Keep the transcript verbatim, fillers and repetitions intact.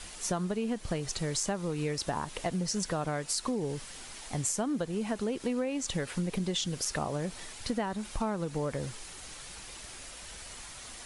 Somebody had placed her several years back at Missus Goddard's school, and somebody had lately raised her from the condition of scholar to that of parlour boarder.